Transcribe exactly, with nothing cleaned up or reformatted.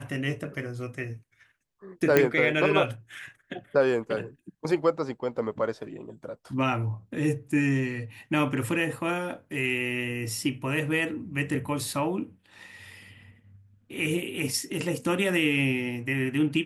en esta, pero yo te, te Está tengo bien, que está bien. ganar No, en no, otra. está bien, está bien. Un cincuenta cincuenta me parece bien el trato. Vamos, este, no, pero fuera de joda, eh, si podés ver Better Call Saul, eh, es, es la historia de, de de un tipo